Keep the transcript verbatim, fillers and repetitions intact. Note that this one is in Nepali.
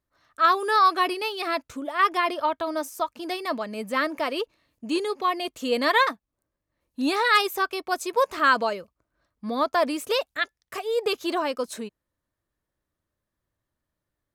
आउन अगाडि नै यहाँ ठुला गाडी अँटाउन सकिँदैन भन्ने जानकारी दिनुपर्ने थिएन र? यहाँ आइसकेपछि पो थाहा भयो। म त रिसले आँखै देखिरहेको छुइनँ।